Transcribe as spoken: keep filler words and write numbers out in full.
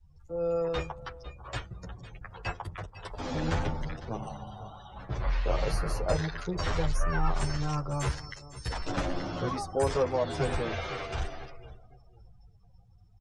Äh. Da ist es eine Küche ganz nah am Lager. Ja, die spawnt immer am Tempel.